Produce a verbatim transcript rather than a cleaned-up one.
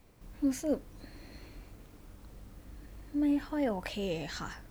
รู้สึกไม่ค่อยโอเคค่ะ